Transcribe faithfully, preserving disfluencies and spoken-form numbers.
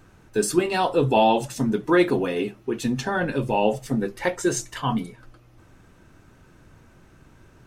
The swingout evolved from the breakaway, which in turn evolved from the Texas Tommy.